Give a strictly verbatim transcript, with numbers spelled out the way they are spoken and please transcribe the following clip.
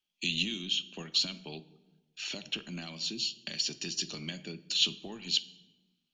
He used, for example, factor analysis, a statistical method to support his